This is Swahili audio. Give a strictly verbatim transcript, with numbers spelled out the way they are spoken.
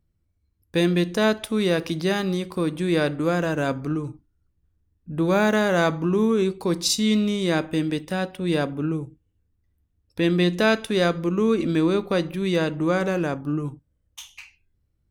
Pembe tatu ya kijani iko juu ya duara la blue. Duara la blue iko chini ya pembe tatu ya blue. Pembe tatu ya blue imewekwa juu ya duara la blue.